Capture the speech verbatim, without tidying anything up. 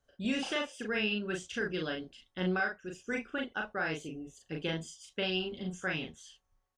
Yusuf's reign was turbulent and marked with frequent uprisings against Spain and France.